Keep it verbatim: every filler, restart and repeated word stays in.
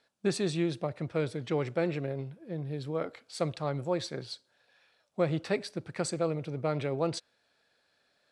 This is used by composer George Benjamin in his work Sometime Voices, where he takes the percussive element of the banjo once